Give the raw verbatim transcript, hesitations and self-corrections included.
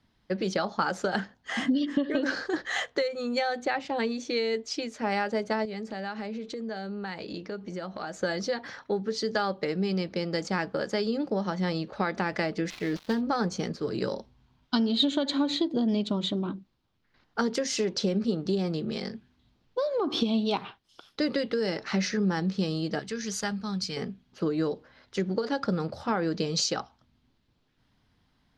也比较划算。如果对，你要加上一些器材呀，再加原材料，还是真的买一个比较划算。这我不知道北美那边的价格，在英国好像一块儿大概就是三磅钱左右。啊，你是说超市的那种是吗？啊，就是甜品店里面。那么便宜啊？对对对，还是蛮便宜的，就是三磅钱左右，只不过它可能块儿有点小。